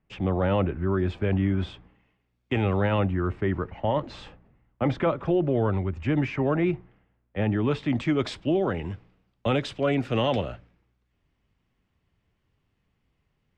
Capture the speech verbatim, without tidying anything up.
from around at various venues in and around your favorite haunts. I'm Scott Colborn with Jim Shorney, and you're listening to Exploring Unexplained Phenomena.